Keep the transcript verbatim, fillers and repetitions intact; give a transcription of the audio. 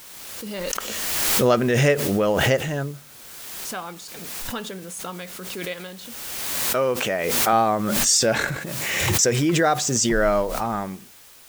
to hit. eleven to hit will hit him. So I'm just going to punch him in the stomach for two damage. Okay. Um, so, so he drops to zero. Um,